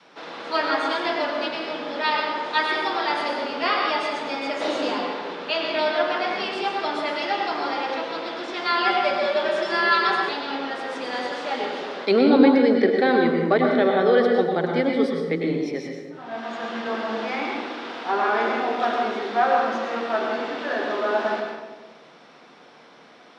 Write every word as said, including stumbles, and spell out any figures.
formación deportiva y cultural, así como la seguridad y asistencia social, entre otros beneficios concebidos como derechos constitucionales de todos los ciudadanos en nuestra sociedad socialista. En un momento de intercambio, varios trabajadores compartieron sus experiencias. Me hemos sentido muy bien, a la vez hemos participado, hemos sido partícipes de todas las